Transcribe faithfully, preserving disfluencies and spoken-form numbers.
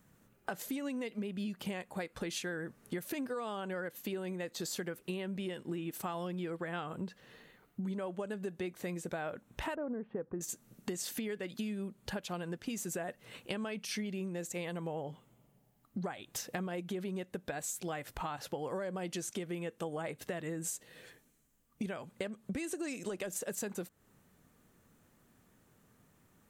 a feeling that maybe you can't quite place your, your finger on, or a feeling that's just sort of ambiently following you around. You know, one of the big things about pet ownership is this fear that you touch on in the piece is that, am I treating this animal right? Am I giving it the best life possible? Or am I just giving it the life that is, you know, basically like a, a sense of